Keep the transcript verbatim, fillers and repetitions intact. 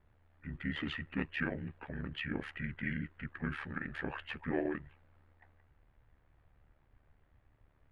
In dieser Situation kommen Sie auf die Idee, die Prüfung einfach zu klauen.